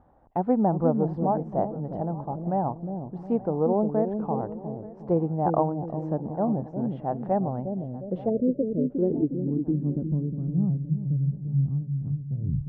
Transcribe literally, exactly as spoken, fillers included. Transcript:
Every member of the Smart Set in the ten o'clock mail received a little engraved card stating that owing to sudden illness in the Shad family, the Shad music for that evening would be held at Bolivar Lodge.